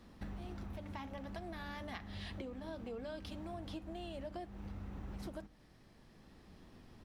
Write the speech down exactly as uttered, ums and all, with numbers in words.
เป็นแฟนกันมาตั้งนานอ่ะเดี๋ยวเลิกเดี๋ยวเลิกคิดนู่นคิดนี่แล้วก็สุดก็